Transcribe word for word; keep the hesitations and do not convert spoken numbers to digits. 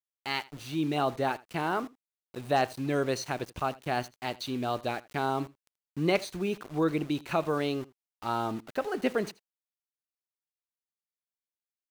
at gmail dot com. That's nervous habits podcast at gmail dot com. Next week, we're going to be covering um, a couple of different